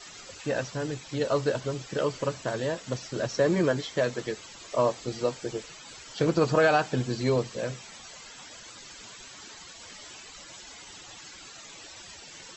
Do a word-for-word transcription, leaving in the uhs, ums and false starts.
في اسامي كتير، قصدي افلام كتير قوي اتفرجت عليها، بس الاسامي ماليش فيها قد كده. اه بالظبط كده، عشان كنت بتفرج عليها على التلفزيون، فاهم.